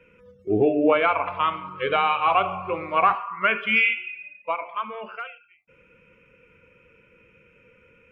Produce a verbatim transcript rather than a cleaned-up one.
وهو يرحم. إذا أردتم رحمتي فارحموا خلقي.